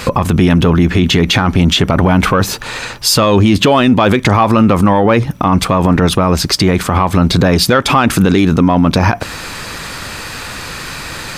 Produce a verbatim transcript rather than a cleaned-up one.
of the B M W P G A Championship at Wentworth. So he's joined by Victor Hovland of Norway on twelve under as well, a sixty-eight for Hovland today. So they're tied for the lead at the moment.